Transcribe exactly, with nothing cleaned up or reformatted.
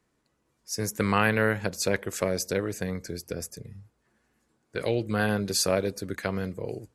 Since the miner had sacrificed everything to his destiny, the old man decided to become involved.